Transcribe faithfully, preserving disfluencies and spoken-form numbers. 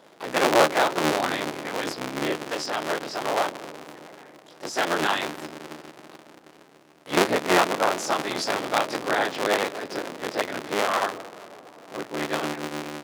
I did a workout in the morning. It was mid-December, December what? December ninth. You hit me up about something. You said I'm about to graduate. I took, you're taking a P R. What were you doing?